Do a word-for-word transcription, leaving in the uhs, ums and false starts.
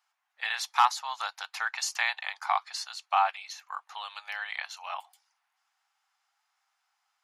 It is possible that the Turkestan and Caucasus bodies were preliminary as well.